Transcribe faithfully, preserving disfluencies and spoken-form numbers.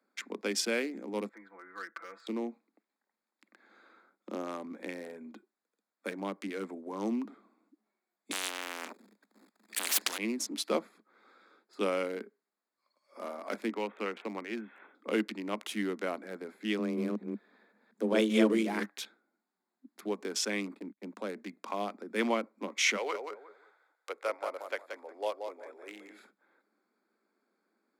what they say. A lot of things might be very personal, um, and they might be overwhelmed in explaining some stuff. So uh, I think also if someone is opening up to you about how they're feeling, mm-hmm. the way you react to what they're saying can, can play a big part. They might not show it, but that might affect them a lot when they leave.